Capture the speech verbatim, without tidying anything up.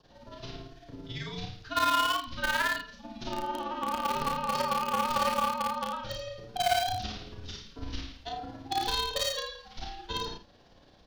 You come back for more.